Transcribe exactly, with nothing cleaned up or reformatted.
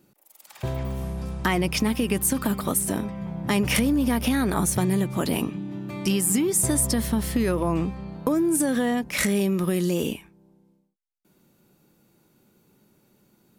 Eine knackige Zuckerkruste, ein cremiger Kern aus Vanillepudding. Die süßeste Verführung, unsere Creme Brûlée.